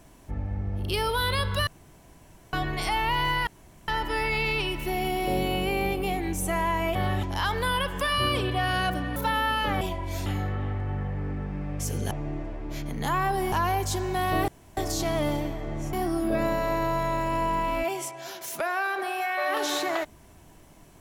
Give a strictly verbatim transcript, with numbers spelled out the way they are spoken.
You wanna burn everything inside. I'm not afraid of a fight. So and I will light your matches. You'll rise from the ashes.